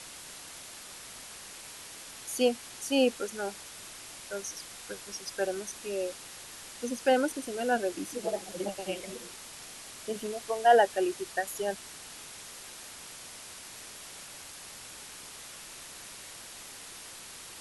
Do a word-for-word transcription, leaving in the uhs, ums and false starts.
Sí, sí, pues no. Entonces, pues pues esperemos que pues esperemos que sí me la revise para que que sí me ponga la calificación.